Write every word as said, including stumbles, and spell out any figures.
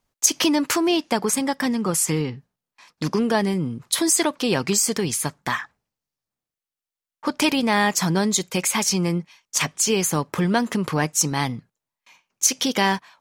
치킨은 품이 있다고 생각하는 것을 누군가는 촌스럽게 여길 수도 있었다. 호텔이나 전원주택 사진은 잡지에서 볼 만큼 보았지만 치키가